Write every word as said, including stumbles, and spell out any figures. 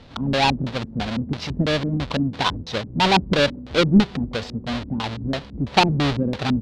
alle altre persone che ci creano contagio, ma la PrEP evita questo contagio, ti fa vivere tranquillo.